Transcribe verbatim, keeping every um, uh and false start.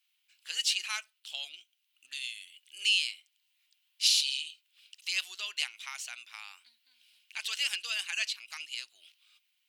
可是其他铜、铝、镍、锡跌幅都两趴三趴。那昨天很多人还在抢钢铁股，